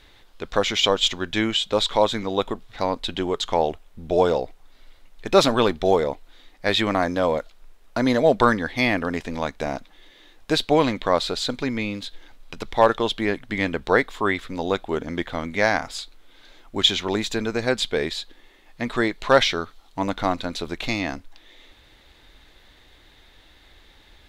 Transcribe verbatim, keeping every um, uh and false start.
The pressure starts to reduce, thus causing the liquid propellant to do what's called boil. It doesn't really boil, as you and I know it. I mean, it won't burn your hand or anything like that. This boiling process simply means that the particles be, begin to break free from the liquid and become gas, which is released into the headspace and create pressure on the contents of the can.